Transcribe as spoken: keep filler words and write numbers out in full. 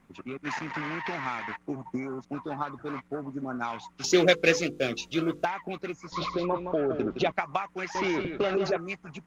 E eu me sinto muito honrado por Deus, muito honrado pelo povo de Manaus. Ser o representante, de lutar contra esse sistema podre, de acabar com esse planejamento de